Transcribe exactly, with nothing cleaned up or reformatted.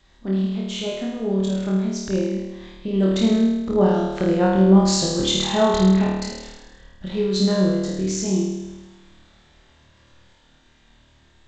When he had shaken the water from his beard, he looked in the well for the ugly monster which had held him captive, but he was nowhere to be seen.